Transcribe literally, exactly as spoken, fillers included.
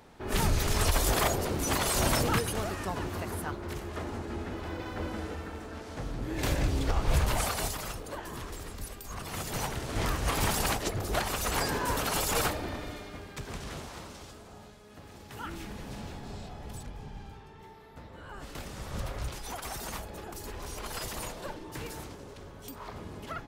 besoin de temps pour faire ça.